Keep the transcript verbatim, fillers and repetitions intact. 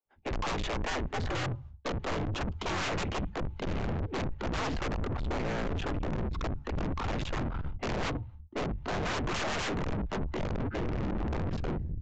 で、会社で、で、その、えっと、直近収益って、えっと、ナイスとかそういう商品を使っている会社、えっと、えっと、部署をするっていうふうに思うんです。